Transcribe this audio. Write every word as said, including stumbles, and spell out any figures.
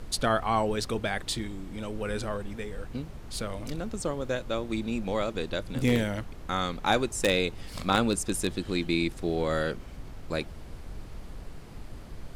start, I always go back to, you know, what is already there. Mm-hmm. So, and nothing's wrong with that, though. We need more of it, definitely. Yeah. Um, I would say mine would specifically be for, like,